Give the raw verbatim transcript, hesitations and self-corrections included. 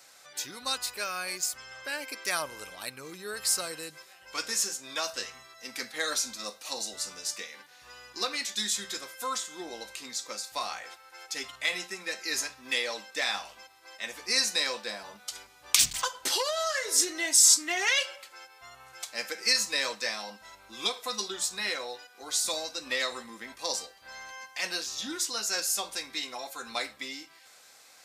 Too much, guys. Back it down a little. I know you're excited. But this is nothing in comparison to the puzzles in this game. Let me introduce you to the first rule of King's Quest five. Take anything that isn't nailed down. And if it is nailed down... A poisonous snake? And if it is nailed down, look for the loose nail or solve the nail removing puzzle. And as useless as something being offered might be,